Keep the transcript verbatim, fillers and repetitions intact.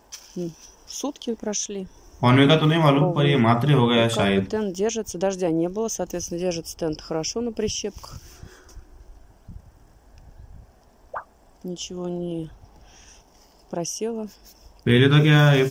Сутки прошли. होने का तो नहीं मालूम, पर ये मात्रे हो गया शायद. Тент держится, дождя не было, соответственно, держится тент хорошо на прищепках. Ничего не просело. पहले तो क्या